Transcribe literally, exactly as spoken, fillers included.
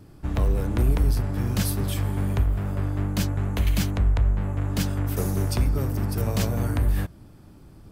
All I need is a peaceful dream from the deep of the dark.